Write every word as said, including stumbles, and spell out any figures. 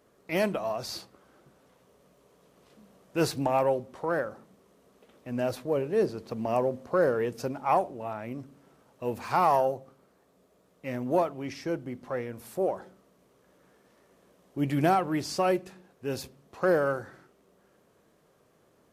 and us this model prayer. And that's what it is. It's a model prayer. It's an outline of how and what we should be praying for. We do not recite this prayer